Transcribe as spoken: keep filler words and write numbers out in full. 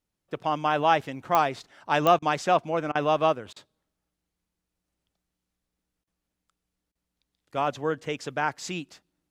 upon my life in Christ, I love myself more than I love others. God's word takes a back seat